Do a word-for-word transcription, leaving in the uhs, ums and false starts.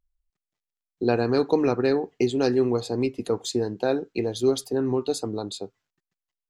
L'arameu com l'hebreu és una llengua semítica occidental i les dues tenen molta semblança.